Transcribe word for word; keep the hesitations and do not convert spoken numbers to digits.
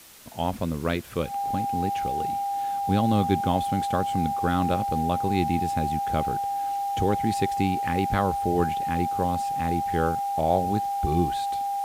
off on the right foot, quite literally. We all know a good golf swing starts from the ground up, and luckily Adidas has you covered. Tour three sixty, Adi Power Forged, Adi Cross, Adi Pure, all with Boost.